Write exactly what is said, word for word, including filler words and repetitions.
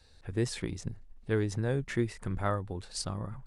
For this reason, there is no truth comparable to sorrow.